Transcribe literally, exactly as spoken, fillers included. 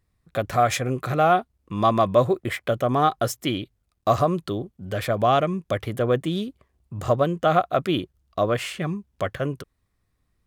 कथाशृङ्खला मम बहु इष्टतमा अस्ति अहं तु दशवारं पठितवती भवन्तः अपि अवश्यं पठन्तु